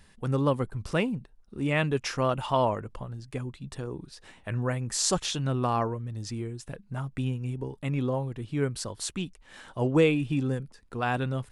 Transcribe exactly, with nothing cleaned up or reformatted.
When the lover complained, Leander trod hard upon his gouty toes, and rang such an alarum in his ears that, not being able any longer to hear himself speak, away he limped, glad enough